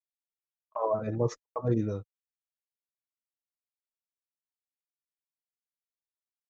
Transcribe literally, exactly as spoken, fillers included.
A, elmas daha iyiydi.